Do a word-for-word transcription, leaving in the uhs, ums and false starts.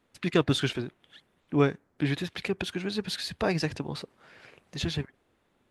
Explique un peu ce que je faisais. Ouais, mais je vais t'expliquer un peu ce que je faisais parce que c'est pas exactement ça. Déjà, j'avais